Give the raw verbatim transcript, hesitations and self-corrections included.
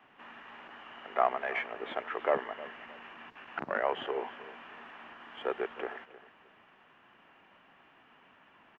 and domination of the central government. I also said that uh,